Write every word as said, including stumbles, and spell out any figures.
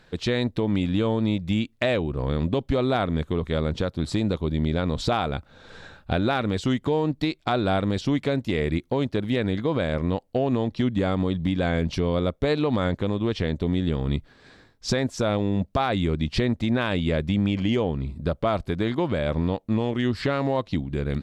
cento milioni di euro. È un doppio allarme quello che ha lanciato il sindaco di Milano Sala. Allarme sui conti, allarme sui cantieri. O interviene il governo o non chiudiamo il bilancio. All'appello mancano duecento milioni. Senza un paio di centinaia di milioni da parte del governo non riusciamo a chiudere.